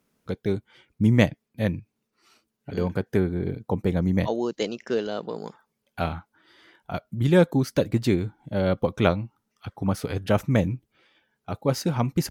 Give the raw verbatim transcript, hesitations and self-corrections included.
kata Mimet kan. Ada hmm. orang kata compare dengan Mimet. Power technical lah apa mah. Ah, uh, bila aku start kerja uh, Port Klang, aku masuk as draftman, aku rasa hampir